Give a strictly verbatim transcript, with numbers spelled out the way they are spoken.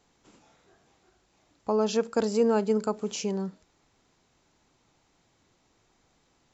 положи в корзину один капучино